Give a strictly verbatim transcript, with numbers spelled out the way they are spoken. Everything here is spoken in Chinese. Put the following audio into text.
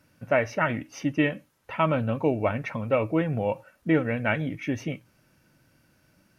在下雨期间，他们能够完成的规模令人难以置信。